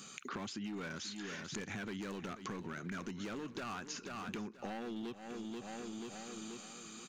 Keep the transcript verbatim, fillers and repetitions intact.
across the U S that have a yellow dot program. Now, the yellow dots don't all look all look all look all look